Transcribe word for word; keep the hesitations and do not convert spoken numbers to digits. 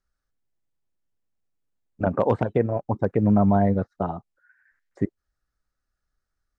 なんかお酒の、お酒の名前がさ、つい